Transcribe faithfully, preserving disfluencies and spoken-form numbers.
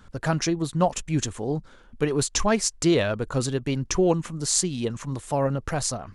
The country was not beautiful, but it was twice dear because it had been torn from the sea and from the foreign oppressor.